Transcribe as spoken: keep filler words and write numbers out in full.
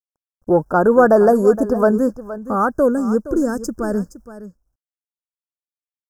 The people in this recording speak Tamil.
உன் கருவாடெல்லாம் ஏத்திட்டு வந்து ஆட்டோலாம் எப்படி ஆச்சு பாரு.